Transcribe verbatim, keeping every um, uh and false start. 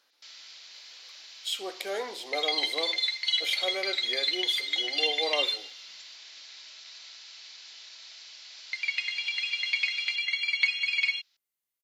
Swa kan nezmer ad nẓer acḥal ara d-yalin seg umuɣ uṛaju.